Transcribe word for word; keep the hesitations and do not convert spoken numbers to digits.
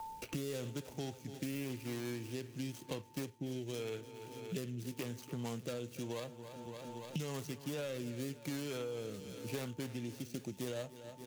J'étais un peu trop occupé, je, j'ai plus opté pour euh, la musique instrumentale, tu vois. Non, ce qui est arrivé que euh, j'ai un peu délaissé ce côté-là.